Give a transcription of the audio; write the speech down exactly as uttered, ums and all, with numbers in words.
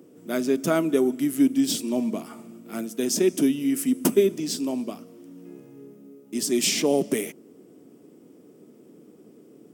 There's a time they will give you this number. And they say to you, if you pray this number, it's a sure bet.